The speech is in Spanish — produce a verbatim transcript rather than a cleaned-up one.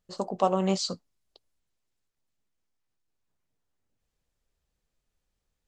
ocuparlo en eso.